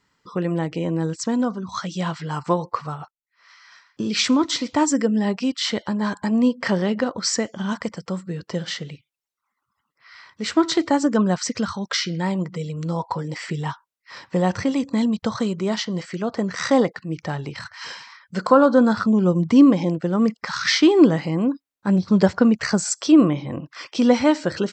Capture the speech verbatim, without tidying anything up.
יכולים להגן על עצמנו, אבל הוא חייב לעבור כבר. לשמוט שליטה זה גם להגיד שאני כרגע עושה רק את הטוב ביותר שלי. לשמוט שליטה זה גם להפסיק לחרוק שיניים כדי למנוע כל נפילה, ולהתחיל להתנהל מתוך הידיעה שנפילות הן חלק מתהליך, וכל עוד אנחנו לומדים מהן ולא מתכחשים להן, אנחנו דווקא מתחזקים מהן, כי להפך,